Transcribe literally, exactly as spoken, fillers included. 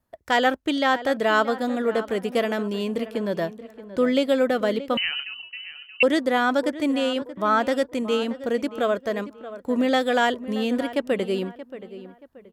കലർപ്പില്ലാത്ത ദ്രാവകങ്ങളുടെ പ്രതികരണം നിയന്ത്രിക്കുന്നത് തുള്ളികളുടെ വലിപ്പമാണ്. ഒരു ദ്രാവകത്തിന്റെയും വാതകത്തിന്റെയും പ്രതിപ്രവർത്തനം കുമിളകളാൽ നിയന്ത്രിക്കപ്പെടുകയും